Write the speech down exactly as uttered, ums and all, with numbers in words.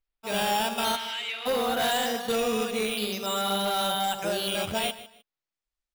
كما يرد رماح الخير